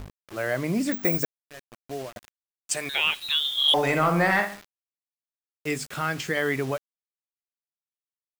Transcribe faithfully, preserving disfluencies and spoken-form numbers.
Larry. I mean, these are things I've said before. To not all in on that is contrary to what